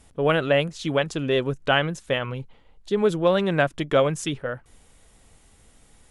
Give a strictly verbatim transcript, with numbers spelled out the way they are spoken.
But when at length she went to live with Diamond's family, Jim was willing enough to go and see her.